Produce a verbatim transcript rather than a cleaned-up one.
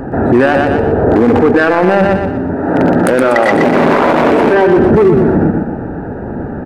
See that? We're going to put that on there, and uh, that was pretty